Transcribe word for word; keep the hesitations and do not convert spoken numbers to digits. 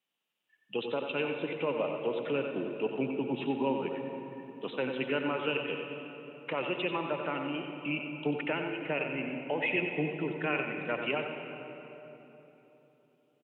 dostarczających towar do sklepu, do punktów usługowych, dostających garmażerkę, karzecie mandatami i punktami karnymi osiem punktów karnych za wjazd